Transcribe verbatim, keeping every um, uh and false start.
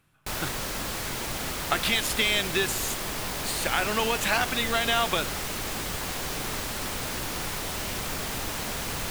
I can't stand this. I don't know what's happening right now, but